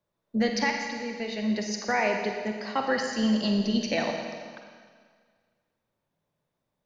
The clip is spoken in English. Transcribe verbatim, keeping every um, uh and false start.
The text revision described the cover scene in detail.